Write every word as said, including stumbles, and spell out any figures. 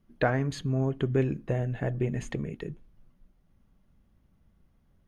times more to build than had been estimated.